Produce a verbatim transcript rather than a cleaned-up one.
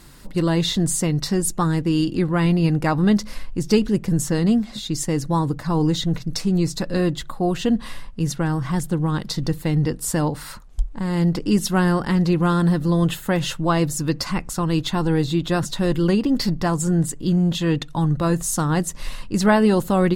population centres by the Iranian government is deeply concerning. She says while the coalition continues to urge caution, Israel has the right to defend itself. And Israel and Iran have launched fresh waves of attacks on each other, as you just heard, leading to dozens injured on both sides. Israeli authorities